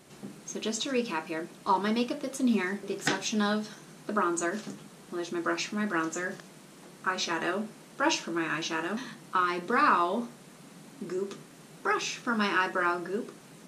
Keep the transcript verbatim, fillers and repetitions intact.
So just to recap here, all my makeup fits in here, with the exception of the bronzer. Well, there's my brush for my bronzer, eyeshadow, brush for my eyeshadow, eyebrow goop, brush for my eyebrow goop,